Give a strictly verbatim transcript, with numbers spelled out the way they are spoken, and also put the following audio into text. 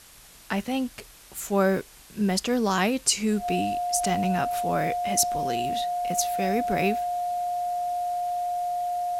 I think for Mister Lai to be standing up for his beliefs, it's very brave.